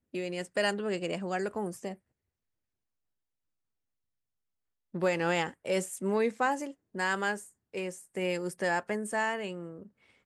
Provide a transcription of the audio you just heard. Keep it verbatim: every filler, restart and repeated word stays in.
y venía esperando porque quería jugarlo con usted. Bueno, vea, es muy fácil. Nada más, este, usted va a pensar en